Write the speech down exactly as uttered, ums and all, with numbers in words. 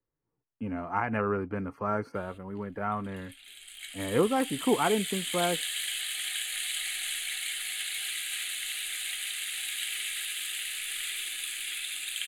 you know, I had never really been to Flagstaff, and we went down there, and it was actually cool. I didn't think Flag.